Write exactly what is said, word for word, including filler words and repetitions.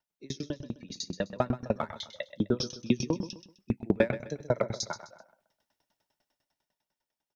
És un edifici de planta baixa i dos pisos i coberta terrassada.